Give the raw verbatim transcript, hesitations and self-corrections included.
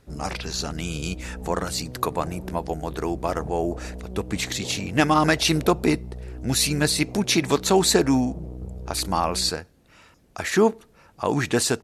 Nařezaný, vorazítkovaný tmavomodrou barvou, topič křičí: nemáme čím topit, musíme si půjčit od sousedů. A smál se. A šup, a už deset